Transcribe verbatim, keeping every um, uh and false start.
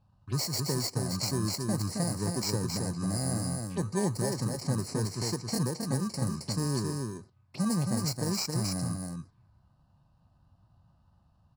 This is Space Time Series forty-five, Episode ninety-nine, broadcasting on the twenty-first of September twenty twenty-two. Coming up on Space Time.